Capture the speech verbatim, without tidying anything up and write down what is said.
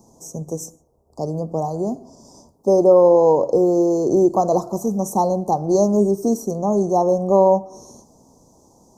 sientes cariño por alguien, pero eh, y cuando las cosas no salen tan bien es difícil, ¿no? Y ya vengo